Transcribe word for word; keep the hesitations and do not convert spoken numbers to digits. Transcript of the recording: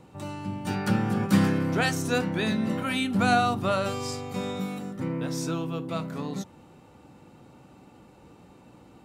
Dressed up in green velvet, their silver buckles